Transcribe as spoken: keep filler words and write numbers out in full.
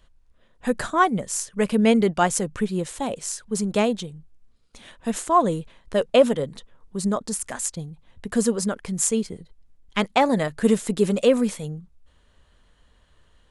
Her kindness, recommended by so pretty a face, was engaging. Her folly, though evident, was not disgusting, because it was not conceited, and Elinor could have forgiven everything.